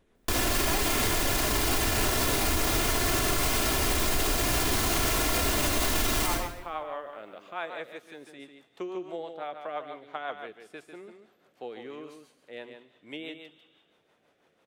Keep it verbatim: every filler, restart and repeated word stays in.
High power and high efficiency two-motor plug-in hybrid system for use in mid